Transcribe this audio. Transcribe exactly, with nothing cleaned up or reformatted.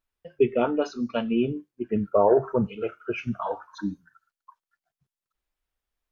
begann das Unternehmen mit dem Bau von elektrischen Aufzügen.